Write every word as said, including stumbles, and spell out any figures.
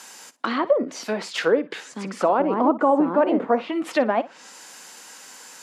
I haven't. First trip. It's exciting. Oh, God, we've got impressions to make.